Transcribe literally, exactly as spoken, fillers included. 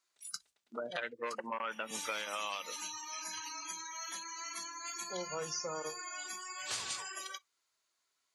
Headshot मार ढंग का यार। ओ भाई साहब